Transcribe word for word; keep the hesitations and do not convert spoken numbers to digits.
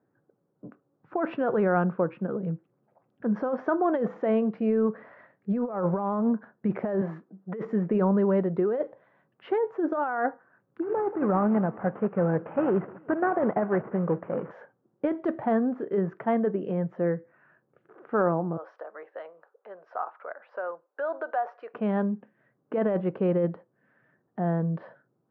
fortunately or unfortunately. And so if someone is saying to you, you are wrong because this is the only way to do it, chances are you might be wrong in a particular case, but not in every single case. It depends is kind of the answer for almost everything in software. So build the best you can, get educated, and